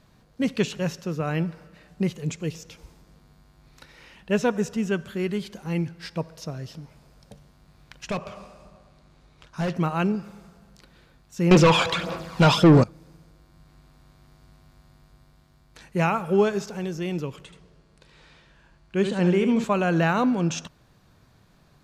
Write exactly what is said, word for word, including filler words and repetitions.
nicht gestresst zu sein, nicht entsprichst. Deshalb ist diese Predigt ein Stoppzeichen. Stopp. Halt mal an. Sehnsucht nach Ruhe. Ja, Ruhe ist eine Sehnsucht. Durch ein Leben voller Lärm und Stress